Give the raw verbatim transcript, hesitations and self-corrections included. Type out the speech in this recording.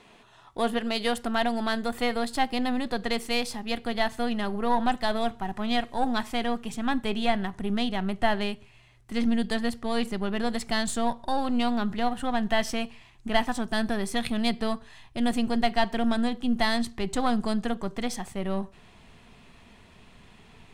Os vermellos tomaron o mando cedo, xa que no minuto trece Xavier Collazo inaugurou o marcador para poñer o un a cero que se mantería na primeira metade. Tres minutos despois de volver do descanso, o Unión ampliou a súa vantaxe grazas ao tanto de Sergio Neto e no cincuenta e catro Manuel Quintáns pechou o encontro co tres a cero.